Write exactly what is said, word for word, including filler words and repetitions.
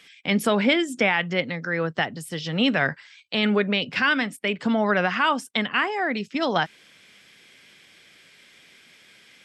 And so his dad didn't agree with that decision either and would make comments. They'd come over to the house and I already feel left.